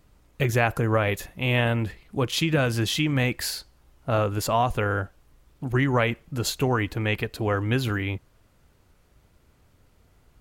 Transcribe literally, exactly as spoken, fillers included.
Exactly right. And what she does is she makes uh, this author rewrite the story to make it to where Misery